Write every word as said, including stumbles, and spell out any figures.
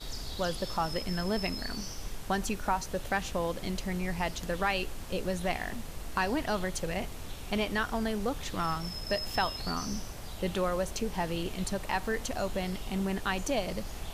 was the closet in the living room. Once you crossed the threshold and turned your head to the right, it was there. I went over to it, and it not only looked wrong, but felt wrong. The door was too heavy and took effort to open, and when I did,